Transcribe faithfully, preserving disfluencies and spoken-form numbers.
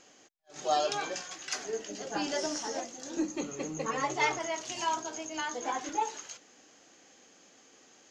चाय कर रखे और तो गिलास